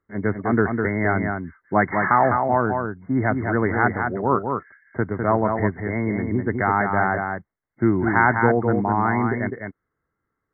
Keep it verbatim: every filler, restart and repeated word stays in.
and just and understand, understand like, like how, how hard he has he really had, really had to work, work to develop, to develop his game. And he's a guy that who had goals in mind and, and